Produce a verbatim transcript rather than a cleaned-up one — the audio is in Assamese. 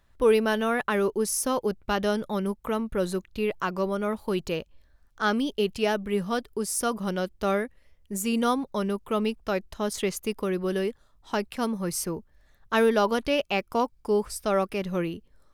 পৰিমাণৰ আৰু উচ্চ উৎপাদন অনুক্ৰম প্ৰযুক্তিৰ আগমনৰ সৈতে আমি এতিয়া বৃহৎ উচ্চ ঘনত্বৰ জিন'ম অনুক্ৰমিক তথ্য সৃষ্টি কৰিবলৈ সক্ষম হৈছো আৰু লগতে একক কোষ স্তৰকে ধৰি